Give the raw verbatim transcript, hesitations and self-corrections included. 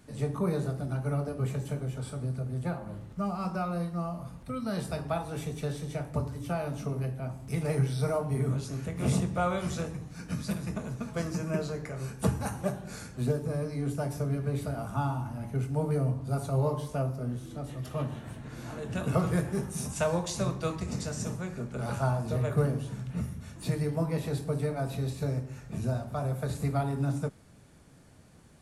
Dziękuję za tę nagrodę, bo się czegoś o sobie dowiedziałem. No a dalej, no trudno jest tak bardzo się cieszyć, jak podliczając człowieka, ile już zrobił. Właśnie tego się bałem, że, że będzie narzekał. Że te, już tak sobie myślę, aha, jak już mówią za całokształt, to już czas odchodzić. Ale to, to całokształt dotychczasowego. To, aha, to dziękuję. Czyli mogę się spodziewać jeszcze za parę festiwali następnych.